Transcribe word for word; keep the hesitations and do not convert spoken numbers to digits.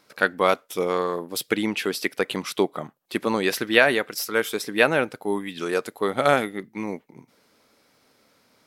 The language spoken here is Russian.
как бы от э, восприимчивости к таким штукам. Типа, ну, если бы я, я представляю, что если бы я, наверное, такое увидел, я такой, а, ну,